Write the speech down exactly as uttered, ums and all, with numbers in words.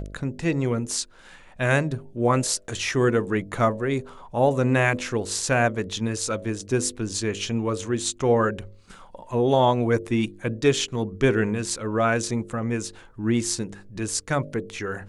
continuance, and, once assured of recovery, all the natural savageness of his disposition was restored, along with the additional bitterness arising from his recent discomfiture.